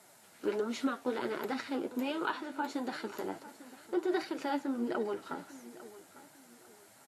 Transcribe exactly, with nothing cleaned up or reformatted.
لأنه مش معقول أنا أدخل اثنين وأحذفه عشان أدخل ثلاثة. أنت دخل ثلاثة من الأول وخلاص.